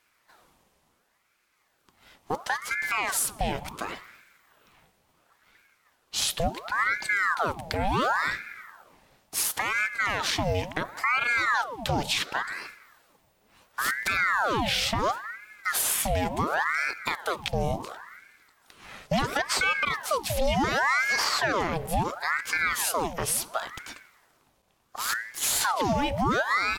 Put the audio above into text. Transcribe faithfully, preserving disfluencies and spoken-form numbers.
Вот эти два аспекта. Структура диалога ставит нашими опорными точками в дальнейшем исследовании этой книги. Я хочу обратить внимание еще на один интересный аспект. В седьмой главе